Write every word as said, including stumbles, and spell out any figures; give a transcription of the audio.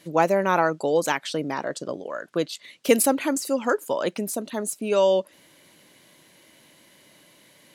whether or not our goals actually matter to the Lord, which can sometimes feel hurtful. It can sometimes feel